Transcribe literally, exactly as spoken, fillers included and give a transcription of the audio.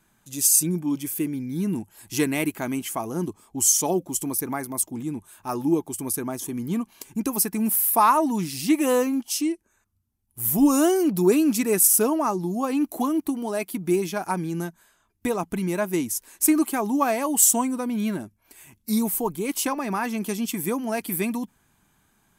de símbolo de feminino, genericamente falando, o sol costuma ser mais masculino, a lua costuma ser mais feminino. Então você tem um falo gigante voando em direção à lua enquanto o moleque beija a mina pela primeira vez, sendo que a lua é o sonho da menina. E o foguete é uma imagem que a gente vê o moleque vendo o